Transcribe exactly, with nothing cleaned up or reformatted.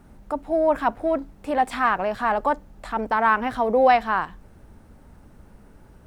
ก็พูดค่ะพูดทีละฉากเลยค่ะแล้วก็ทำตารางให้เขาด้วยค่ะ